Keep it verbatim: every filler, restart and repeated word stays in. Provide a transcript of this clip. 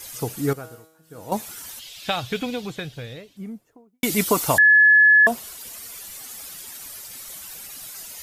계속 이어가도록 하죠. 자, 교통정보센터의 임초희 리포터.